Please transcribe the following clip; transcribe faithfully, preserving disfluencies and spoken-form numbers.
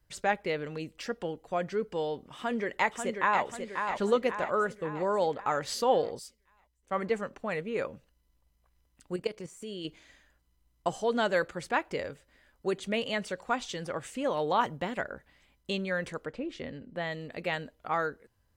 perspective, and we triple, quadruple, hundred X it out to look at the earth, the world, our souls from a different point of view. We get to see a whole nother perspective, which may answer questions or feel a lot better in your interpretation than, again, our